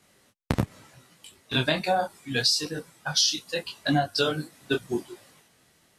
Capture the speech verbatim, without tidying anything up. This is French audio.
Le vainqueur fut le célèbre architecte Anatole de Bordeaux.